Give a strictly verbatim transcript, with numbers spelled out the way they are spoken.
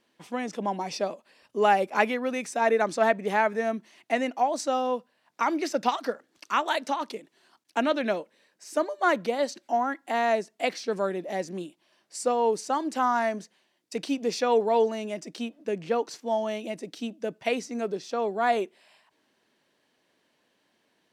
friends come on my show. Like, I get really excited. I'm so happy to have them. And then also, I'm just a talker. I like talking. Another note, some of my guests aren't as extroverted as me. So sometimes to keep the show rolling and to keep the jokes flowing and to keep the pacing of the show right,